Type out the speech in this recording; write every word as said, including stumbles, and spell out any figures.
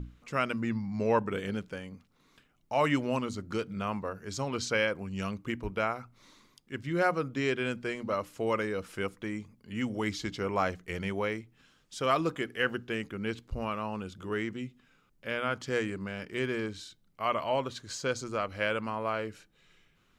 trying to be morbid or anything. All you want is a good number. It's only sad when young people die. If you haven't did anything by forty or fifty, you wasted your life anyway. So I look at everything from this point on as gravy. And I tell you, man, it is, out of all the successes I've had in my life,